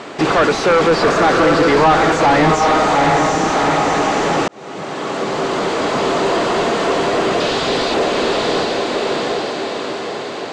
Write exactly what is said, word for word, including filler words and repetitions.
Car to service, it's not going to be rocket science.